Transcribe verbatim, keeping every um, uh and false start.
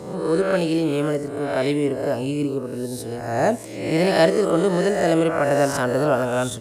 பொதுப்பணிகளின் நியமனத்திற்கு கல்வி இருக்க அங்கீகரிக்கப்பட்டுள்ளதுன்னு சொல்லியிருக்காங்க. இதனை கருத்தில் கொண்டு முதல் தலைமுறை பட்டதாரி சான்றிதழ் வழங்கலாம்னு